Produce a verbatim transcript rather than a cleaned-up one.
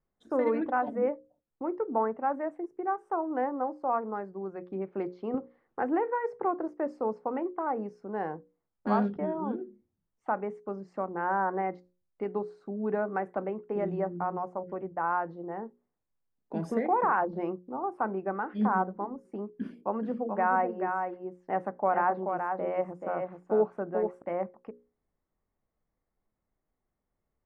Isso, Seria e muito bom. trazer, muito bom, e trazer essa inspiração, né? Não só nós duas aqui refletindo, mas levar isso para outras pessoas, fomentar isso, né? Eu acho que é um- Uhum. saber se posicionar, né? De ter doçura, mas também ter ali a, a nossa Isso. autoridade, né? E Com com certeza. coragem. Nossa, amiga, marcado. Uhum. Vamos sim. Vamos Vamos divulgar isso, divulgar isso, essa essa coragem de coragem de Esther, essa Esther, essa força da força. Esther, porque